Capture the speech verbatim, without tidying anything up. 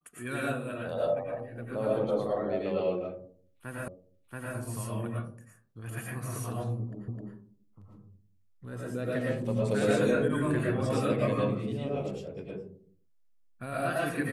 يا لا لا فتح تبقى صعبة جديدة والله. فتح فتح الصوامع. فتح الصوامع. بس ده كان طب ده بس بينهم كان بس ده كان فيها ولا مش قد كده؟ آه، آخر